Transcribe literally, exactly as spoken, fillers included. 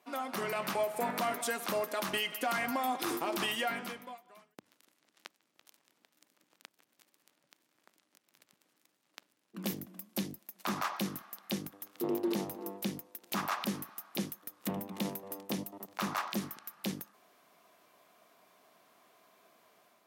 Now girl a puff up her chest out a big timer and behind the back.